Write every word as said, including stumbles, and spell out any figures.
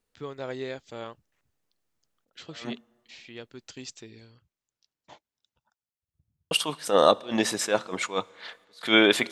peu en arrière. Enfin, je crois que je suis, je suis un peu triste et. euh, Je trouve que c'est un peu nécessaire comme choix. Parce que, effectivement,